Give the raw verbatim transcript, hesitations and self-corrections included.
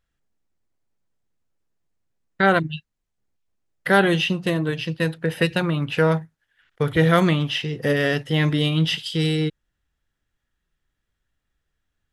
Cara, cara, eu te entendo, eu te entendo perfeitamente, ó. Porque realmente é, tem ambiente que